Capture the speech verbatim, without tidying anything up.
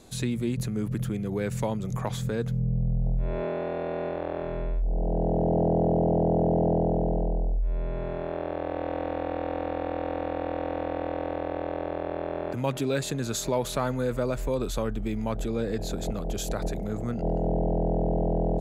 C V to move between the waveforms and crossfade. The modulation is a slow sine wave L F O that's already been modulated, so it's not just static movement.